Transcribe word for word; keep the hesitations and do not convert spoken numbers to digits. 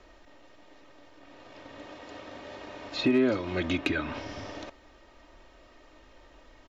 сериал магикян.